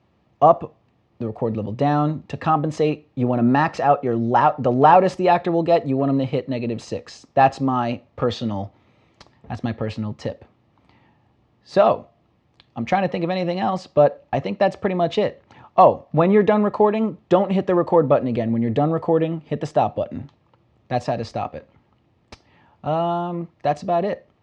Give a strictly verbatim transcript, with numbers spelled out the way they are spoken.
up, the record level down. To compensate, you want to max out your loud, the loudest the actor will get, you want them to hit negative six. That's my personal, that's my personal tip. So, I'm trying to think of anything else, but I think that's pretty much it. Oh, when you're done recording, don't hit the record button again. When you're done recording, hit the stop button. That's how to stop it. Um, that's about it.